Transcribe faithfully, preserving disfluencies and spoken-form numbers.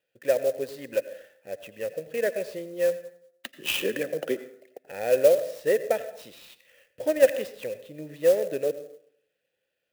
Clairement possible. As-tu bien compris la consigne? J'ai bien compris. Alors, c'est parti. Première question qui nous vient de notre